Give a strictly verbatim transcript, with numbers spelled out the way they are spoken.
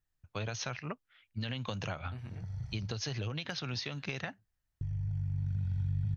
poder hacerlo y no lo encontraba. Ujú. Y entonces la única solución que era